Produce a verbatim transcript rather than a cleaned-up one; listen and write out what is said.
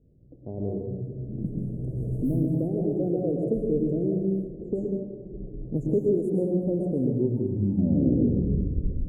Amen. Remain standing and turn to page two fifteen. Sure. Our scripture this morning comes from the book of Hebrews.